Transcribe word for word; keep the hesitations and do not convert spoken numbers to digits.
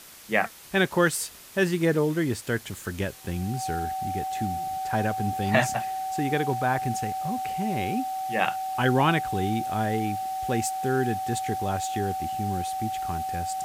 Yeah. And of course, as you get older, you start to forget things, or you get too tied up in things. So you got to go back and say, okay. Yeah. Ironically, I placed third at district last year at the humorous speech contest.